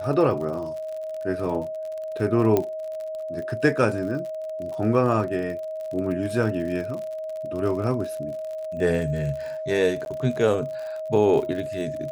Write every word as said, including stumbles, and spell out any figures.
하더라고요. 그래서 되도록 이제 그때까지는 좀 건강하게 몸을 유지하기 위해서 노력을 하고 있습니다. 네네. 예, 그러니까 뭐 이렇게